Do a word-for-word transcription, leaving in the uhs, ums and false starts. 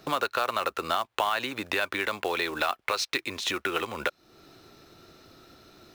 മതക്കാർ നടത്തുന്ന പാലി വിദ്യാപീഠം പോലെയുള്ള ട്രസ്റ്റ് ഇൻസ്റ്റിറ്റ്യൂട്ടുകളുമുണ്ട്.